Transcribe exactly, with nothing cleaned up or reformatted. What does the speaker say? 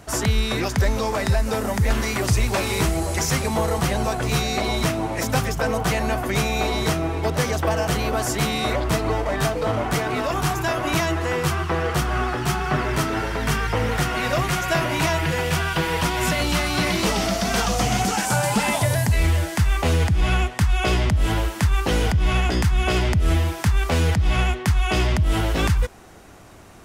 Sí, los tengo bailando, rompiendo y yo sigo aquí, que seguimos rompiendo aquí. Esta fiesta no tiene fin, botellas para arriba, sí. Los tengo bailando, rompiendo. ¿Y dónde está mi gente? ¿Y dónde está mi gente? Sí, yeah, yeah,